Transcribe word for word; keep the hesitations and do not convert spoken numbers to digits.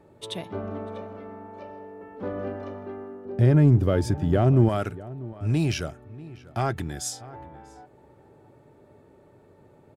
Še. enaindvajseti januar, Neža, Agnes.